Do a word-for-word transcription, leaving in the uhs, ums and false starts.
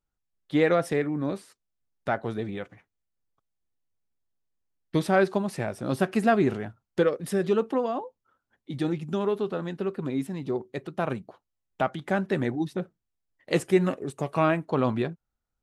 Quiero hacer unos tacos de birria. Tú sabes cómo se hacen. O sea, ¿qué es la birria? Pero, o sea, yo lo he probado y yo ignoro totalmente lo que me dicen y yo, esto está rico, está picante, me gusta. Es que no, es que acá en Colombia.